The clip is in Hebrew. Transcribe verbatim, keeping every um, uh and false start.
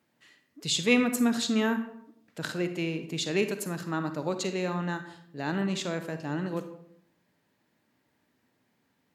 תשבי עם עצמך שנייה, תחליטי, תשאלי את עצמך מה המטרות שלי העונה, לאן אני שואפת, לאן אני רוצה...